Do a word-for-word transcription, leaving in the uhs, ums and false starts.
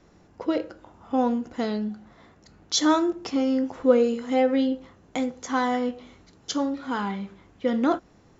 Kwek Hong Png, Chan Keng Howe Harry and Tay Chong Hai. You are not